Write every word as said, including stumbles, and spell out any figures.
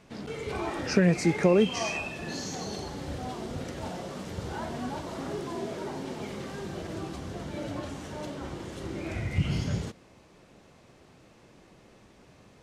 Trinity College.